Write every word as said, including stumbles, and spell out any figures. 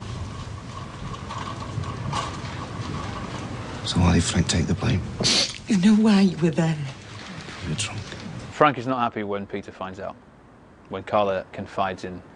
So why did Frank take the blame? There's no way you were there. You're drunk. Frank is not happy when Peter finds out, when Carla confides in